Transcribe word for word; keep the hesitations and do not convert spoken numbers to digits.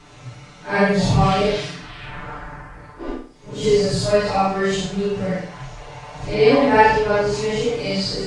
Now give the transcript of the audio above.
and Target, which is a site operation blueprint. The only bad thing about this mission is